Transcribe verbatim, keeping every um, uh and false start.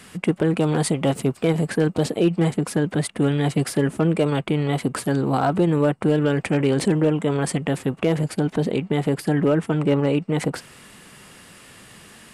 triple camera setup fifty megapixel plus eight megapixel plus twelve megapixel, front camera ten megapixel, वहाँ पे नोवा twelve ultra dual से dual camera setup fifty megapixel plus eight megapixel, dual front camera eight megapixel,